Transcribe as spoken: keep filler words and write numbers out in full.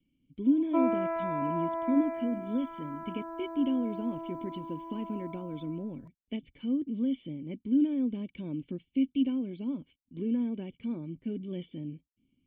Blue Nile dot com and use promo code LISTEN to get fifty dollars off your purchase of five hundred dollars or more. That's code LISTEN at Blue Nile dot com for fifty dollars off. Blue Nile dot com, code LISTEN.